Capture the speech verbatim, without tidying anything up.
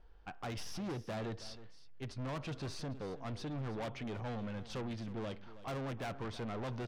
I, I see it that it's it's not just as simple. I'm sitting here watching at home, and it's so easy to be like, I don't like that person, I love this